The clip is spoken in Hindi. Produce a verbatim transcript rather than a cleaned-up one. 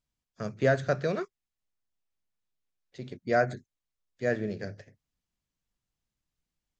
हाँ, प्याज खाते हो ना? ठीक है, प्याज प्याज भी नहीं खाते।